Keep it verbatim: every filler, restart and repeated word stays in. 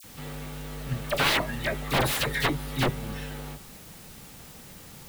La couleur sacrée qui est rouge.